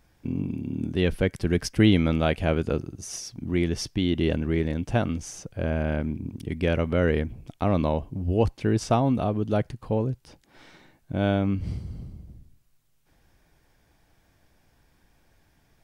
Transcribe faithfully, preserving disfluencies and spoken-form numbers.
the effect to the extreme and like have it as really speedy and really intense, um, you get a very, I don't know, watery sound, I would like to call it. Um,